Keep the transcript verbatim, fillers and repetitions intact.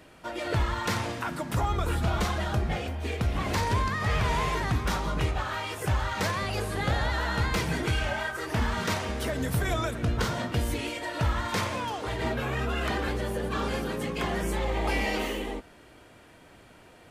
I can promise we're gonna make it happen. I will be by your side, by your side. It's in the air tonight. Can you feel it? I'll help you see the light. Whenever and wherever, just as long as we're together. Say